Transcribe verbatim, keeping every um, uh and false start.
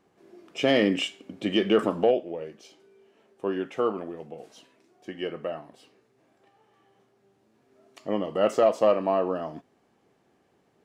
change to get different bolt weights for your turbine wheel bolts to get a balance. I don't know, that's outside of my realm.